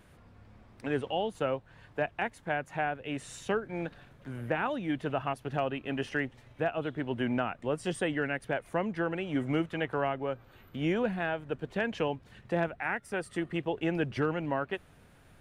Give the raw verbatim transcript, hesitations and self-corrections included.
It is also that expats have a certain value to the hospitality industry that other people do not. Let's just say you're an expat from Germany, you've moved to Nicaragua, you have the potential to have access to people in the German market